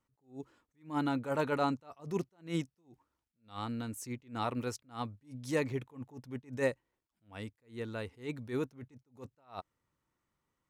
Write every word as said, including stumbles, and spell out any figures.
ವಿಮಾನ ಗಡಗಡ ಅಂತ ಅದುರ್ತಾನೇ ಇತ್ತು. ನಾನ್ ನನ್ ಸೀಟಿನ್ ಆರ್ಮ್ರೆಸ್ಟ್ನ ಬಿಗ್ಯಾಗ್ ಹಿಡ್ಕೊಂಡ್ ಕೂತ್ಬಿಟಿದ್ದೆ, ಮೈಕೈಯೆಲ್ಲ ಹೇಗ್ ಬೆವ್ತ್ಬಿಟಿತ್ತು ಗೊತ್ತಾ?